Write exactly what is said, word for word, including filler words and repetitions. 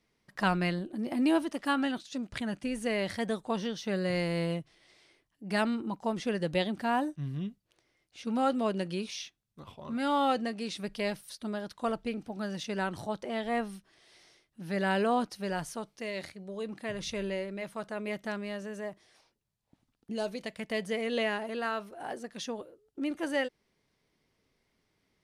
הקאמל. אני, אני אוהבת את הקאמל, אני חושבת שמבחינתי זה חדר כושר של גם מקום של לדבר עם קהל, mm-hmm. שהוא מאוד מאוד נגיש. נכון. מאוד נגיש וכיף. זאת אומרת, כל הפינג פונג הזה של להנחות ערב, ולעלות ולעשות uh, חיבורים כאלה של uh, מאיפה אתה, מי אתה, מי הזה, זה, להביא את הקטע את זה אליה, אליו, זה קשור, מין כזה,